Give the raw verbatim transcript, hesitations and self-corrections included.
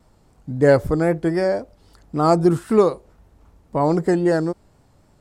డెఫినెట్గా నా దృష్టిలో పవన్ కళ్యాణ్